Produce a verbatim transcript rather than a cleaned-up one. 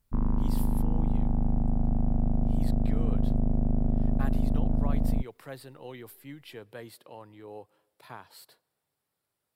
He's for you. He's good. And he's not writing your present or your future based on your past.